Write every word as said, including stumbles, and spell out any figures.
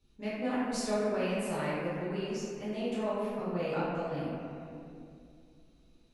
McNutt was stowed away inside with Louise, and they drove away up the lane.